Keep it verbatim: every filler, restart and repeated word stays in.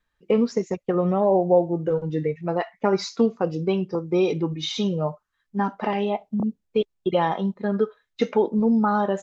Eu não sei se aquilo não é o algodão de dentro, mas é aquela estufa de dentro de- do bichinho na praia inteira, entrando, tipo, no mar,